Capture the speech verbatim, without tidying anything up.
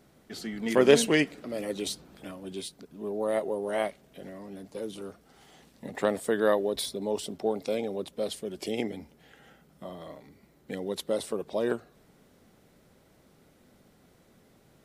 So you need for this win. week. I mean, I just, you know, we just we're at where we're at, you know, and those are, you know, trying to figure out what's the most important thing and what's best for the team, and um, you know, what's best for the player.